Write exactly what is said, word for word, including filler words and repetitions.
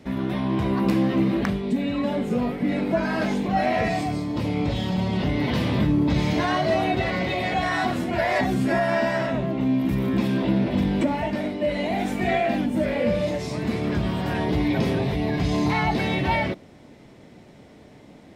Die uns so viel verspricht. Alle nehmen das Beste, keinen Licht in Sicht.